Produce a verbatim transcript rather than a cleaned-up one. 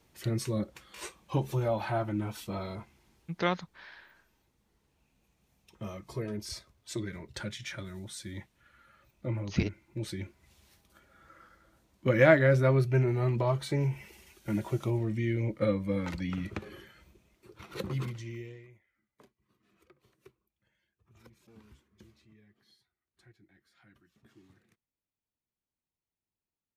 Thanks a lot. Hopefully I'll have enough uh, uh, clearance so they don't touch each other. We'll see. I'm hoping. Sí. We'll see. But yeah, guys, that was been an unboxing and a quick overview of uh, the E V G A